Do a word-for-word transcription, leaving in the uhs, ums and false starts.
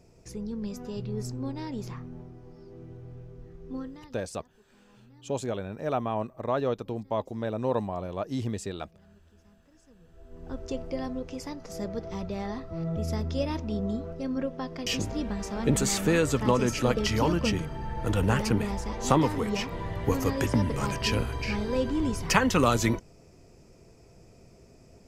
Senyum misterius Mona Lisa. Mona Lisa. Sosiaalinen elämä on rajoitetumpaa kuin meillä normaaleilla ihmisillä. Objek dalam lukisan tersebut adalah Lisa Gherardini yang merupakan istri bangsawan into spheres of knowledge like geology and anatomy, some of which were forbidden by the church. Tantalizing